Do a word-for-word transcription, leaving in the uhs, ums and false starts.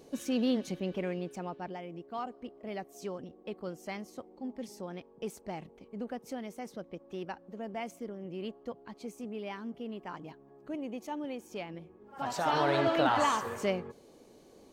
Si vince finché non iniziamo a parlare di corpi, relazioni e consenso con persone esperte. L'educazione sessuo-affettiva dovrebbe essere un diritto accessibile anche in Italia. Quindi diciamolo insieme. Facciamolo in classe.